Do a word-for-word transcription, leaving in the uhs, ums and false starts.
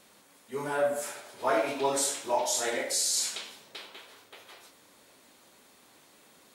you have y equals log sin x